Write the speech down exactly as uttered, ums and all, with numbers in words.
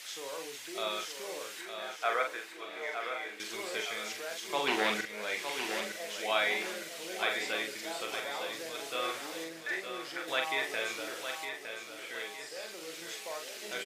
Uh, uh, I wrapped it with I wrapped it the Zoom session. Probably wondering like probably wondering why I decided to do such a thing, but uh, uh, like it and uh, like it and uh, sure it's.